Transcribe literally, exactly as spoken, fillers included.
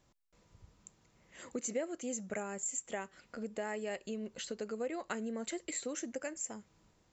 у тебя вот есть брат сестра когда я им что то говорю они молчат и слушают до конца